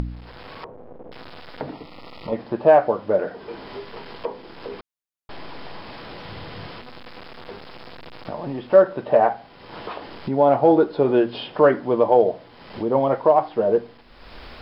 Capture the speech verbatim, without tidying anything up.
Makes the tap work better. Now when you start the tap, you want to hold it so that it's straight with the hole. We don't want to cross thread it.